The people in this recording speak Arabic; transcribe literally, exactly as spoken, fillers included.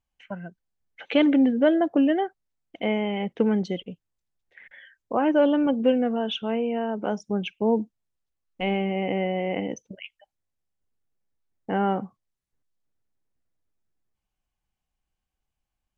اتفرج. فكان بالنسبة لنا كلنا آه توم اند جيري. وعايزة اقول لما كبرنا بقى شوية بقى سبونج بوب. آه اسمه إيه؟ اه.